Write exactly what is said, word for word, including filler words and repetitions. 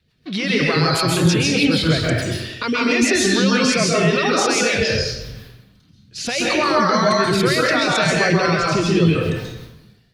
get it right from the team's perspective. I mean, I mean this, this is really something, and I'm going to say this. Saquon Barkley, the franchise tag right now is ten million dollars.